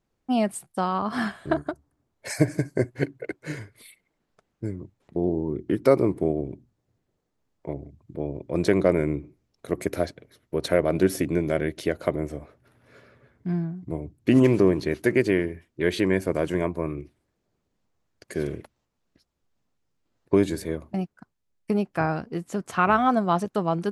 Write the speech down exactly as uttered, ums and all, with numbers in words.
이에요, 진짜. 음. 음, 뭐 일단은 뭐 어, 뭐 언젠가는 그렇게 다시 뭐 잘 만들 수 있는 날을 기약하면서 음. 뭐 삐님도 이제 뜨개질 열심히 해서 나중에 한번 그 보여주세요. 그니까. 그니까, 좀 자랑하는 맛에 또 만들,